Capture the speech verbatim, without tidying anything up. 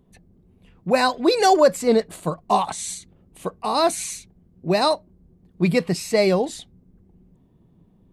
Well, we know what's in it for us. For us, well, we get the sales.